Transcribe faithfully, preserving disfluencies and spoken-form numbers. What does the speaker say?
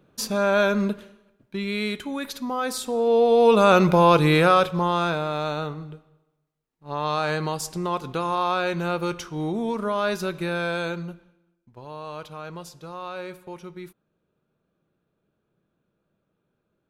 send betwixt my soul and body at my end. I must not die, never to rise again, but I must die for to be